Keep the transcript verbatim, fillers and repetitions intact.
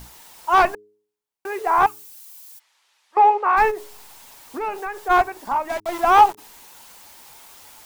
อ่านหรือยังรู้ไหมเรื่องนั้นกลายเป็นข่าวใหญ่ไปแล้ว